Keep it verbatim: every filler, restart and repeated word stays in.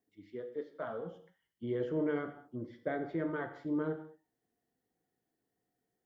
diecisiete estados y es una instancia máxima